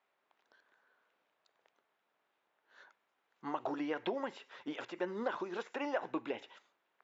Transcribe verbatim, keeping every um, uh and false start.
Могу ли я думать? Я в тебя нахуй расстрелял бы, блядь.